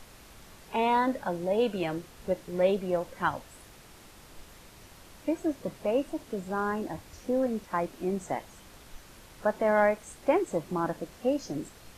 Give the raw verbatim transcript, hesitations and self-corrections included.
and a labium with labial palps. This is the basic design of chewing-type insects, but there are extensive modifications